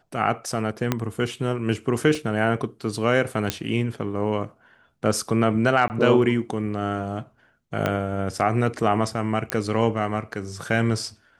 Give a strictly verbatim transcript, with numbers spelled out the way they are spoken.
قعدت سنتين بروفيشنال، مش بروفيشنال يعني، أنا كنت صغير فناشئين، فاللي هو بس كنا بنلعب دوري، اه. وكنا آه ساعات نطلع مثلا مركز رابع مركز خامس.